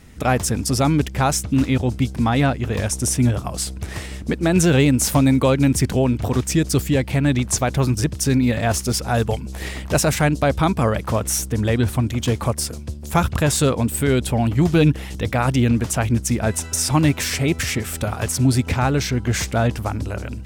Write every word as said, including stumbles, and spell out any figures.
dreizehn zusammen mit Carsten Aerobik-Meyer ihre erste Single raus. Mit Mense Rehns von den Goldenen Zitronen produziert Sophia Kennedy zweitausendsiebzehn ihr erstes Album. Das erscheint bei Pampa Records, dem Label von D J Kotze. Fachpresse und Feuilleton jubeln. Der Guardian bezeichnet sie als Sonic Shapeshifter, als musikalische Gestaltwandlerin.